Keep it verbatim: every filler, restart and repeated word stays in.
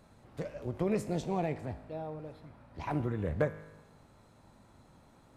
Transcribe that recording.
وتونس شنو رايك فيها؟ لا ولا شيء الحمد لله.